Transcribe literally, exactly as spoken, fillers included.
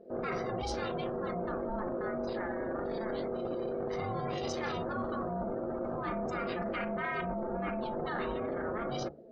แต่คือพี่ชายเป็นคนตกหล่นตอนเช้าค่ะคือพี่ชายก็คงควรจะทำการบ้านมานิดหน่อยค่ะว่าพี่